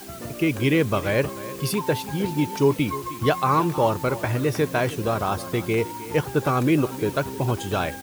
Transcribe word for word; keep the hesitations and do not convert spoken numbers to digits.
के गिरे बगैर किसी तश्कील की चोटी या आम तौर पर पहले से तयशुदा रास्ते के इख्तितामी नुक्ते तक पहुंच जाए।